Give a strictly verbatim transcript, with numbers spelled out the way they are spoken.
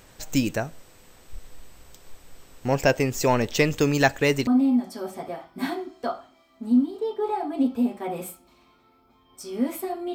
partita. Molta attenzione, centomila crediti. 去年の調査ではなんとにミリグラムに低下です。じゅうさんミリ